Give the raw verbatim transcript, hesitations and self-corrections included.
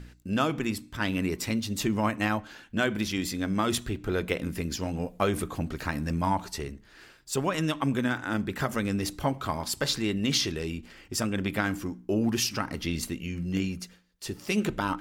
nobody's paying any attention to right now. Nobody's using, and most people are getting things wrong or overcomplicating their marketing. So what in the, I'm going to um, be covering in this podcast, especially initially, is I'm going to be going through all the strategies that you need to think about